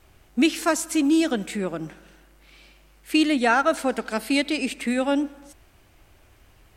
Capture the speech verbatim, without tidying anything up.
Mich faszinieren Türen. Viele Jahre fotografierte ich Türen,